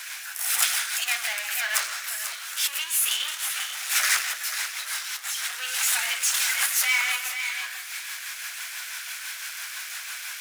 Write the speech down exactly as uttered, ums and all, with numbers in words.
handbag from Q V C. We decided to get this bag.